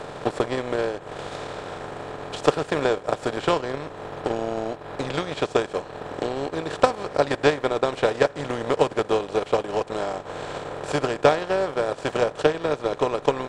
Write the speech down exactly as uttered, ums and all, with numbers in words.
מושגים שצריך לשים לב. הסוד ישורים הוא עילוי של ספר. הוא נכתב על ידי בן אדם שהיה עילוי מאוד גדול, זה אפשר לראות מהסדרי תיירה והספרי התחילס והכל, הכל